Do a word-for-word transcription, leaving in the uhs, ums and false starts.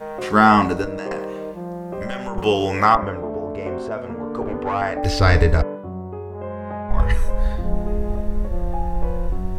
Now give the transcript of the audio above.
round, and then that memorable, not memorable Game seven where Kobe Bryant decided uh,